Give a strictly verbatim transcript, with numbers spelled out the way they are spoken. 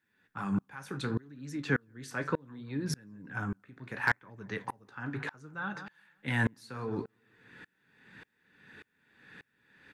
Um, passwords are really easy to recycle and reuse, and um, people get hacked all the day, all the time because of that. And so